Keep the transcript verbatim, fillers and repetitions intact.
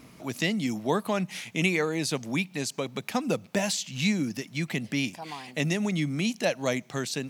within you. Work on any areas of weakness, but become the best you that you can be. Come on. And then when you meet that right person,